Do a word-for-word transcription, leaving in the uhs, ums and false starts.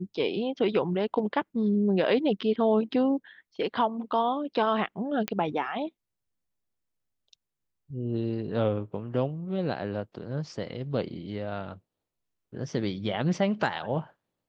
chỉ sử dụng để cung cấp, ừm, gợi ý này kia thôi chứ sẽ không có cho hẳn là cái bài giải. Thì, ừ, cũng đúng, với lại là tụi nó sẽ bị ờ, tụi nó sẽ bị giảm sáng tạo á.